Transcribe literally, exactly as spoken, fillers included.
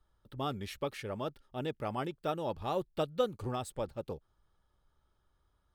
રમતમાં નિષ્પક્ષ રમત અને પ્રામાણિકતાનો અભાવ તદ્દન ઘૃણાસ્પદ હતો.